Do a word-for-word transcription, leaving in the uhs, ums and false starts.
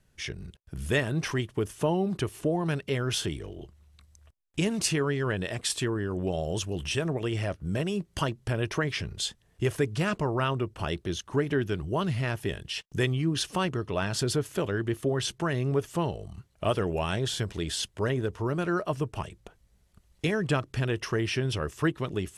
Then treat with foam to form an air seal. Interior and exterior walls will generally have many pipe penetrations. If the gap around a pipe is greater than one half inch, then use fiberglass as a filler before spraying with foam. Otherwise, simply spray the perimeter of the pipe. Air duct penetrations are frequently